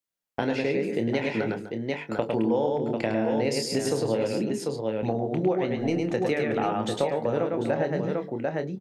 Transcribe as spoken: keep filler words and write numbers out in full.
انا شايف ان احنا ان احنا كطلاب وكناس لسه صغيرين لسه صغيرين موضوع ان انت تعمل على مستوى القاهره كلها دي كلها دي